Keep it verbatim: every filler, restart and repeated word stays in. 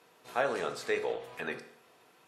Highly unstable and